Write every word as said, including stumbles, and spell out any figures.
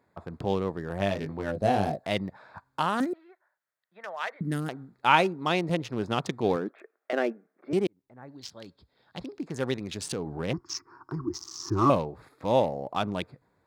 off and pull it over your head and wear that. And I, you know, I did not, I, my intention was not to gorge, and I did it, and I was like, I think because everything is just so rich, I was so full on like